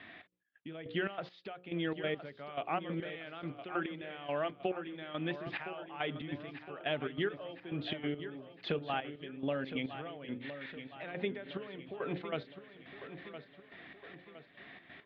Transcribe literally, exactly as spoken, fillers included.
You like, you're not stuck in your ways like, oh, I'm a man, I'm thirty now, or I'm forty now, and this is how I do things forever. You're open to to life and learning and growing. And I think that's really important for us.